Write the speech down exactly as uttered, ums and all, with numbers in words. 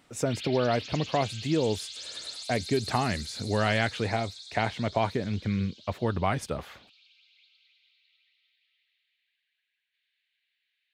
sense to where I've come across deals at good times where I actually have cash in my pocket and can afford to buy stuff.